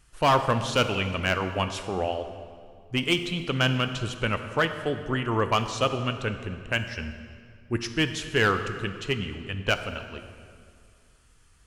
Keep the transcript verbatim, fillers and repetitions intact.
Far from settling the matter once for all, the eighteenth Amendment has been a frightful breeder of unsettlement and contention, which bids fair to continue indefinitely.